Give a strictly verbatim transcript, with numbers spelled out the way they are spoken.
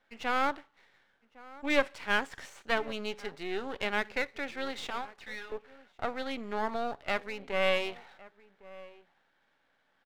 job. We have tasks that we need to do, and our character is really shown through a really normal, everyday